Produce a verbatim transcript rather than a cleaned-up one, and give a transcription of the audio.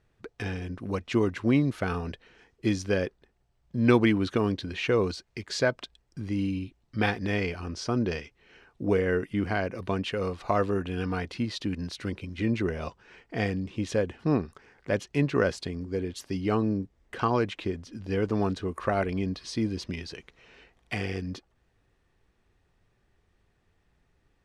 And what George Wein found is that nobody was going to the shows except the matinee on Sunday, where you had a bunch of Harvard and M I T students drinking ginger ale. And he said, hmm, that's interesting that it's the young college kids, they're the ones who are crowding in to see this music. And